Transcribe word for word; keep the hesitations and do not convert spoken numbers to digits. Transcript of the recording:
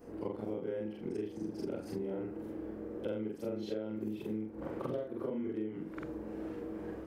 Rockcover-Band mit sechzehn, siebzehn, achtzehn Jahren. Dann mit zwanzig Jahren bin ich in Kontakt gekommen mit dem